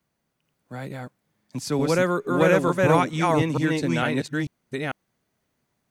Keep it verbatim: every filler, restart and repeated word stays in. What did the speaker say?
Right. Yeah. And so whatever, the, whatever, whatever brought you in here tonight,